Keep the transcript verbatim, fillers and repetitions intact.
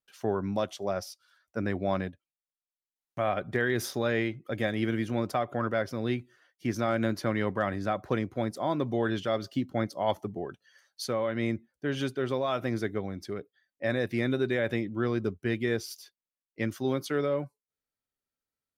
for much less than they wanted. Uh, Darius Slay, again, even if he's one of the top cornerbacks in the league, he's not an Antonio Brown. He's not putting points on the board. His job is to keep points off the board. So, I mean, there's just there's a lot of things that go into it. And at the end of the day, I think really the biggest influencer, though,